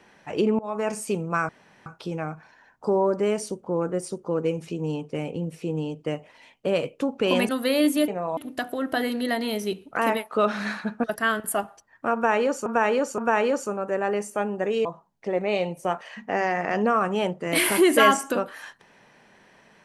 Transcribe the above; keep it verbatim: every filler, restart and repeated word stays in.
Il muoversi in macchina, code su code su code infinite, infinite. E tu Come i pensi, novesi è no? tutta colpa dei milanesi che vengono Ecco, in vacanza. vabbè, io, so- vabbè, io, so- vabbè, io sono dell'Alessandria, Clemenza. Eh, no, niente, è pazzesco. Esatto.